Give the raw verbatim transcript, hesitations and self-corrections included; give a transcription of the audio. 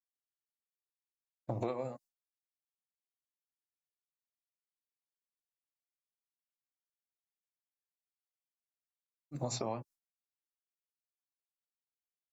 En vrai, ouais. Non, c'est vrai.